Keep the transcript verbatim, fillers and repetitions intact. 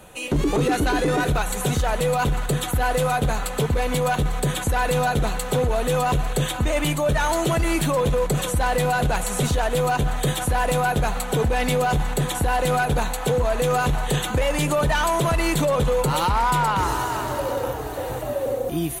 Oya sáré wá gbà sísí ṣadé wá, sáré wá gbà kó pẹ́ ní wá, sáré wá gbà kó wọlé wá. Baby go down money go low, sáré wá gbà sísí ṣadé wá, sáré wá gbà kó pẹ́ ní wá, sáré wá gbà kó wọlé wá. Baby go down money go low. Ah. If